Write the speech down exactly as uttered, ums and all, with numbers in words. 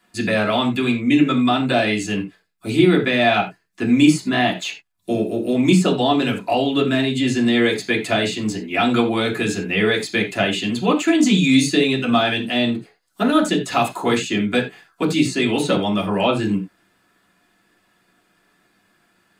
about I'm doing minimum Mondays, and I hear about the mismatch or, or, or misalignment of older managers and their expectations and younger workers and their expectations. What trends are you seeing at the moment? And I know it's a tough question, but what do you see also on the horizon?